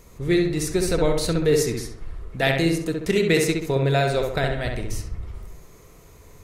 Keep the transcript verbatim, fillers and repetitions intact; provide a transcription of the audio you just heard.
we'll discuss about some basics, that is the three basic formulas of kinematics.